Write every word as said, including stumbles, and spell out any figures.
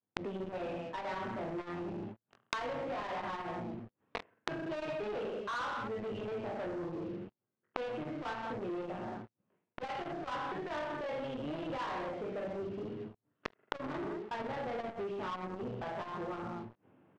है, आराम करना है, आलस्य आ रहा है, तो कैसे आप जिंदगी में सफल होंगे, कैसे स्वास्थ्य मिलेगा? या तो स्वास्थ्य प्राप्त कर लीजिए या आलस्य कर लीजिए। तो हम अलग अलग दिशाओं में पता हुआ